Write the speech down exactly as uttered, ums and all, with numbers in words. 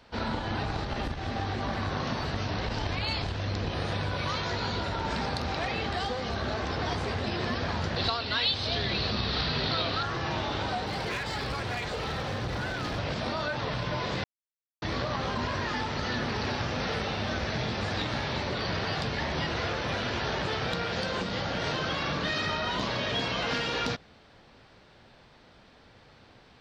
It's on ninth Street.